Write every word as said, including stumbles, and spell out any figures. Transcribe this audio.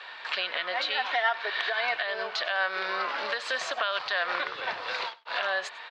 clean energy. And um, this is about um, uh,